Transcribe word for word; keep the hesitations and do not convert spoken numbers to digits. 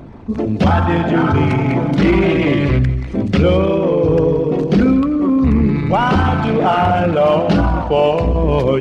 Why did you leave me blue? Why do I long for